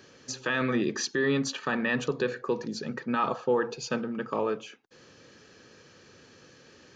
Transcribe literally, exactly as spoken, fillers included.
His family experienced financial difficulties and could not afford to send him to college.